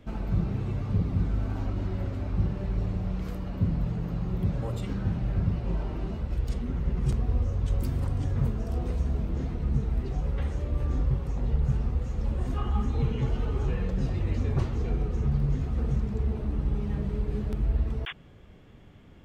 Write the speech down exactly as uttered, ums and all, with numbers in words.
뭐지?